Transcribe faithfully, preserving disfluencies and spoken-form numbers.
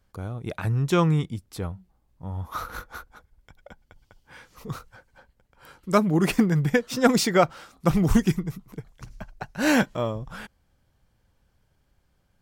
이 안정이 있죠. 어. 난 모르겠는데? 신영씨가 난 모르겠는데. 어.